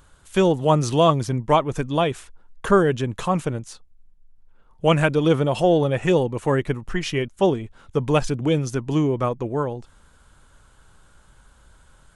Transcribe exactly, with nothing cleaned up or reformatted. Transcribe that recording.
filled one's lungs and brought with it life, courage, and confidence. One had to live in a hole in a hill before he could appreciate fully the blessed winds that blew about the world.